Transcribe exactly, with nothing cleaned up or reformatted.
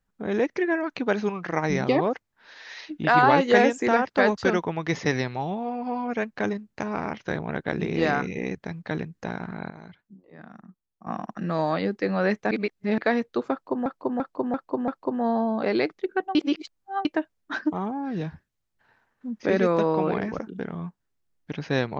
Eléctrica no es que parece un ¿Ya? radiador y que Ah, igual ya, sí calienta las harto, pues, pero cacho. como que se demora en calentar, se demora Ya, caleta en calentar. ya. Ah, no, yo tengo de estas típicas estufas como, como, como, como, como eléctricas, ¿no? Y distintas, Ah, ya. Sí, sí, estas pero como igual. esas, pero, pero se demora.